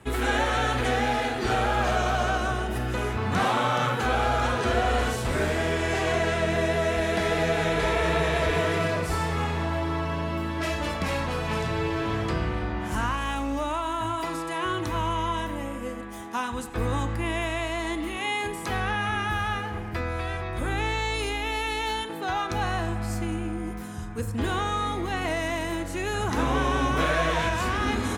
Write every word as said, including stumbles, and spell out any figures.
With nowhere to hide.